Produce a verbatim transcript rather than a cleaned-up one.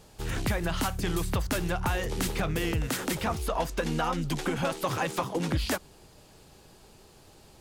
Keiner hat hier Lust auf deine alten Kamellen. Wie kamst du auf deinen Namen? Du gehörst doch einfach umgeschäft.